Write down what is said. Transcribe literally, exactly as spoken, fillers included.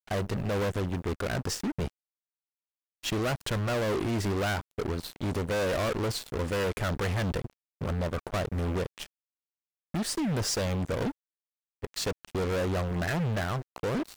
I didn't know whether you'd be glad to see me." She laughed her mellow, easy laugh that was either very artless or very comprehending, one never quite knew which. "You seem the same, though, except you're a young man now, of course."